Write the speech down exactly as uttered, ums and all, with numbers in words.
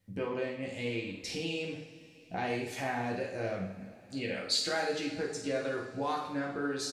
building a team. I've had, um, you know, strategy put together, walk numbers,